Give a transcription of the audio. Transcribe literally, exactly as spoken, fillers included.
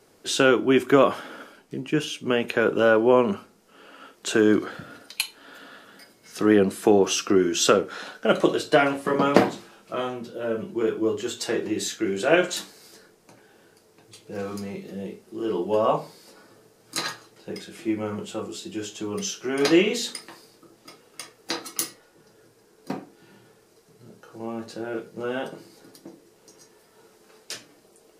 So we've got, you can just make out there one, two, three and four screws. So I'm going to put this down for a moment and um, we'll just take these screws out. Just bear with me a little while. Takes a few moments obviously just to unscrew these. Not quite out there.